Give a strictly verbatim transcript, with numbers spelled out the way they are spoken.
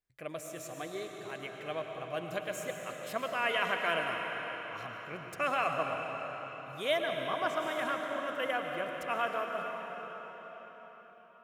कार्यक्रमस्य समये कार्यक्रमप्रबन्धकस्य अक्षमतायाः कारणात् अहं क्रुद्धः अभवम्, येन मम समयः पूर्णतया व्यर्थः जातः।